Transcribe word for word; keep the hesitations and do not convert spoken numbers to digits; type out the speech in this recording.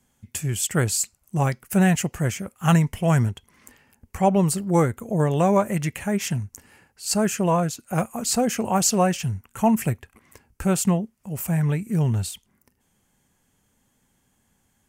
to stress, like financial pressure, unemployment, problems at work or a lower education, socialize, uh, social isolation, conflict, personal or family illness.